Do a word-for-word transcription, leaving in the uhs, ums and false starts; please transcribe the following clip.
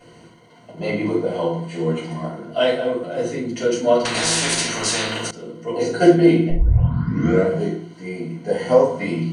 maybe with the help of George Martin. I, I, I think George Martin is fifty percent of the problem. It could be. The, the, the healthy